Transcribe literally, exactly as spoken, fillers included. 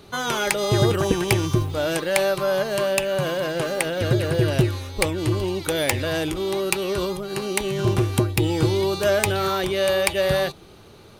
நாடோறும் பரவ பொங்கடலுருவன் பூதநாயக